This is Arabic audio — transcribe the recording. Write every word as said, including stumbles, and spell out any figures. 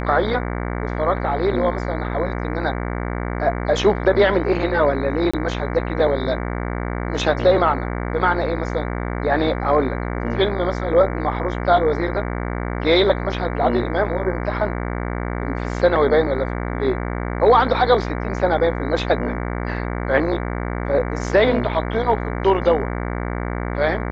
واقعيه واتفرجت عليه، اللي هو مثلا حاولت ان انا اشوف ده بيعمل ايه هنا، ولا ليه المشهد ده كده، ولا مش هتلاقي معنى. بمعنى ايه مثلا؟ يعني هقول لك فيلم مثلا الواد المحروس بتاع الوزير ده، جاي لك مشهد لعادل امام وهو بيمتحن في الثانوي باين ولا في الكليه، هو عنده حاجه وستين سنه باين في المشهد ده، فاهمني؟ فازاي انتوا حاطينه في الدور دوت، فاهم؟